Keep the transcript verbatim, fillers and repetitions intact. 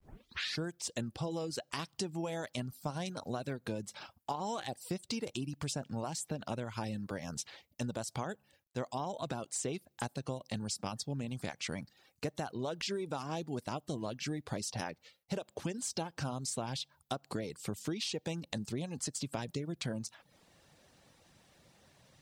shirts and polos, activewear, and fine leather goods, all at fifty to eighty percent less than other high-end brands. And the best part? They're all about safe, ethical, and responsible manufacturing. Get that luxury vibe without the luxury price tag. Hit up quince.com slash upgrade for free shipping and three sixty-five day returns.